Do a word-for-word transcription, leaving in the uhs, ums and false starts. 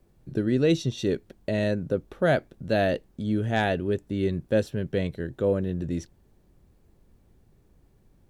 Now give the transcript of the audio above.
the relationship and the prep that you had with the investment banker going into these.